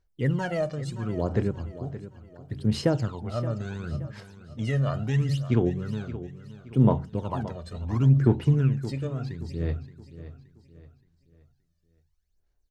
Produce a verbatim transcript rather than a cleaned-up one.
옛날에 하던 식으로 와드를 받고 좀 시야 작업을 하면은 이제는 안 되는 시기가 오면은 좀 막 너가 말한 것처럼 물음표 핑을 찍으면서 이제